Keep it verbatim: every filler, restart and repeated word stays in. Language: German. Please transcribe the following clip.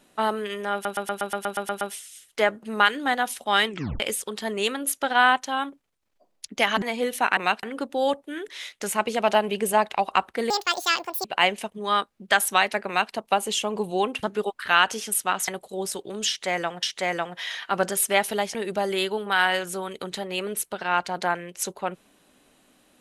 Ähm, na, w w w w w f der Mann meiner Freundin, der ist Unternehmensberater. Der hat eine Hilfe einmal angeboten. Das habe ich aber dann, wie gesagt, auch abgelehnt, weil ich ja im Prinzip einfach nur das weitergemacht habe, was ich schon gewohnt war. Bürokratisches war es eine große Umstellung, Stellung. Aber das wäre vielleicht eine Überlegung, mal so einen Unternehmensberater dann zu kon